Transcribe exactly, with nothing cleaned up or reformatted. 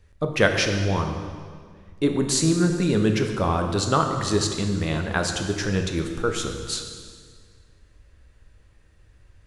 Objection one. It would seem that the image of God does not exist in man as to the Trinity of persons.